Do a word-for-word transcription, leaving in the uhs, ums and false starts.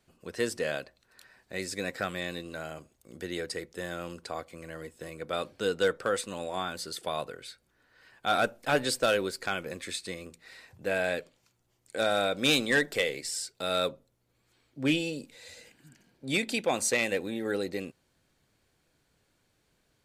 with his dad. And he's going to come in and uh, videotape them talking and everything about the, their personal lives as fathers. Uh, I I just thought it was kind of interesting that uh, me in your case, uh, we you keep on saying that we really didn't